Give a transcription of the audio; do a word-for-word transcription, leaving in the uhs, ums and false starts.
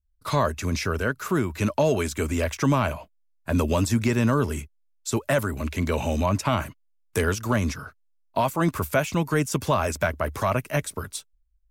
card to ensure their crew can always go the extra mile, and the ones who get in early so everyone can go home on time. There's Grainger, offering professional-grade supplies backed by product experts